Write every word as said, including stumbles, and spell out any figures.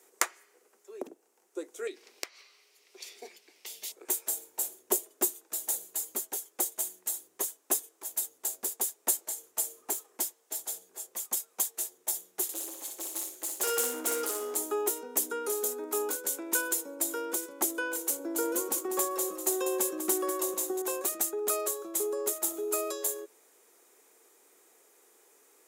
Three. Take three.